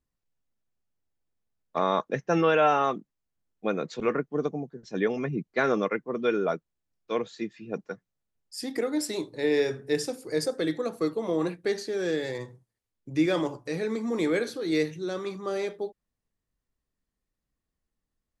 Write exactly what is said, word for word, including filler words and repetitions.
Ah, esta no era, bueno, solo recuerdo como que salió un mexicano, no recuerdo el actor, sí, fíjate. Sí, creo que sí. Eh, esa, fu- esa película fue como una especie de, digamos, es el mismo universo y es la misma época